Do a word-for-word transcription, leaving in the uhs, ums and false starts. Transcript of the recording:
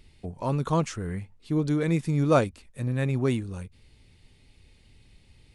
On the contrary, he will do anything you like and in any way you like.